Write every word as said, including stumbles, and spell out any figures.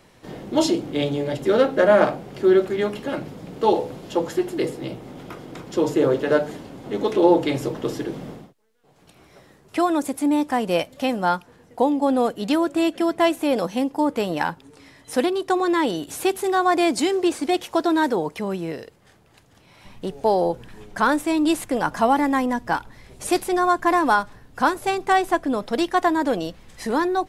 もし営入が必要だったら、協力医療機関と直接ですね、調整をいただくということを原則とする。今日の説明会で県は、今後の医療提供体制の変更点や、それに伴い施設側で準備すべきことなどを共有。一方、感染リスクが変わらない中、施設側からは感染対策の取り方などに不安の